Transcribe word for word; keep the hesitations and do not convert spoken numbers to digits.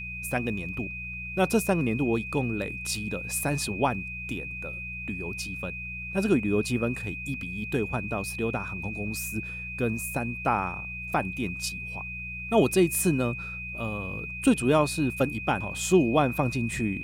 三个年度，那这三个年度我一共累积了三十万点的旅游积分。那这个旅游积分可以一比一兑换到十六大航空公司跟三大饭店计划。那我这一次呢，呃，最主要是分一半哈，十五万放进去